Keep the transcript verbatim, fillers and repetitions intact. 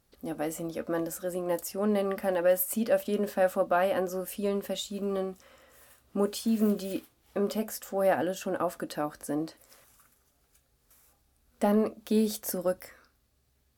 ja, weiß ich nicht, ob man das Resignation nennen kann, aber es zieht auf jeden Fall vorbei an so vielen verschiedenen Motiven, die im Text vorher alle schon aufgetaucht sind. Dann gehe ich zurück.